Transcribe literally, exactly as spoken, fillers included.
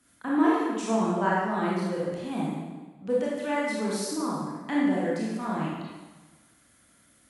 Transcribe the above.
I might have drawn black lines with a pen, but the threads were smaller and better defined.